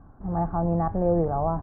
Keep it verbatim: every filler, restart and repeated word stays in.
ทำไมคราวนี้นัดเร็วอีกแล้วอ่ะ